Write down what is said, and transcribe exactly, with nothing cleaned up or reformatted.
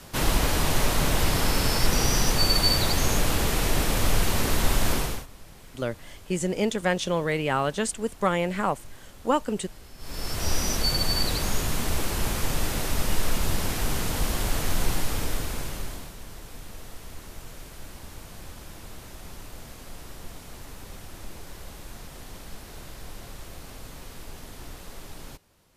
He's an interventional radiologist with Bryan Health. Welcome to